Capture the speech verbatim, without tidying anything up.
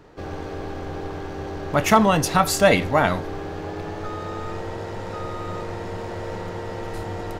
My tram lines have stayed, wow.